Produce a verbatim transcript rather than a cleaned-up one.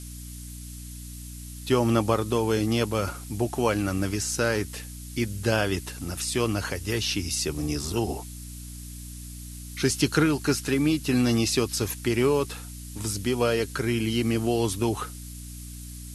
Темно-бордовое небо буквально нависает и давит на все находящееся внизу. Шестикрылка стремительно несется вперед, взбивая крыльями воздух.